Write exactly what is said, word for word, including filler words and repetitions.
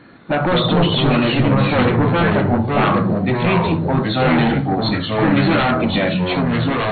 La costruzione di essere ricoperta con fango, detriti o zone nervose, con isolanti termici.